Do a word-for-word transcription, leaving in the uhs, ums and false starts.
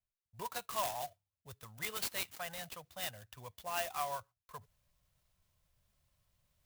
book a call with the Real Estate Financial Planner to apply our